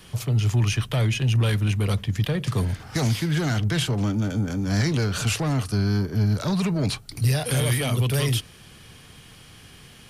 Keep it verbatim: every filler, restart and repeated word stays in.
En ze voelen zich thuis en ze blijven dus bij de activiteiten komen. Ja, want jullie zijn eigenlijk best wel een, een, een hele geslaagde uh, ouderenbond. Ja, uh, ja wat, wat,